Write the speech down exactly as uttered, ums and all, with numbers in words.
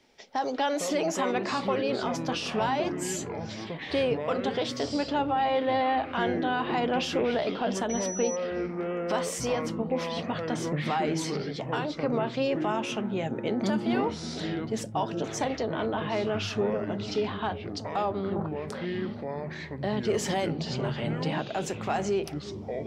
Wir haben ganz links haben wir Caroline aus der Schweiz, die unterrichtet mittlerweile an der Heilerschule École Saint-Esprit. Was sie jetzt beruflich macht, das weiß ich nicht. Anke-Marie war schon hier im Interview. Die ist auch Dozentin an der Heilerschule und die hat, ähm, äh, die ist Rentnerin. Die hat also quasi